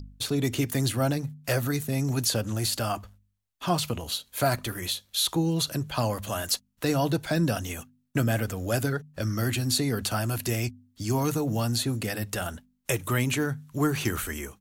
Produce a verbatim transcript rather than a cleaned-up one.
to keep things running, everything would suddenly stop. Hospitals, factories, schools, and power plants, they all depend on you. No matter the weather, emergency, or time of day, you're the ones who get it done. At Grainger, we're here for you